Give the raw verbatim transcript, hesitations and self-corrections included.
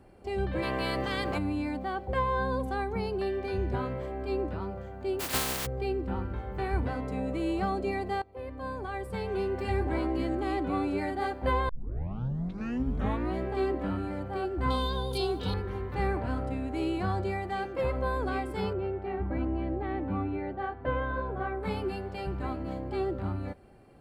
To bring in the new year, the bells are ringing, ding dong, ding dong, ding dong, ding dong. Farewell to the old year, the people are singing. To bring in the new year, the bells. Ding dong, ding dong, ding dong, ding dong. Farewell to the old year, the people are singing. To bring in the new year, the bells are ringing, ding dong, ding dong.